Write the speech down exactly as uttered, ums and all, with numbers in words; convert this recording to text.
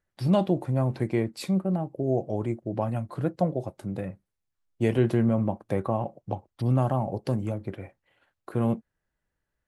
누나도 그냥 되게 친근하고 어리고 마냥 그랬던 것 같은데, 예를 들면 막 내가 막 누나랑 어떤 이야기를 해.